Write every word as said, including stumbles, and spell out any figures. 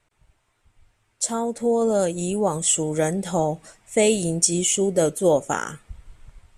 超脱了以往数人头非营基书的做法